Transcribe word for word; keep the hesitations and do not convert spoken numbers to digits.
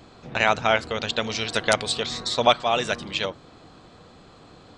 hrát hardcore, takže tam můžu říct takové prostě slova chvály zatím, že jo.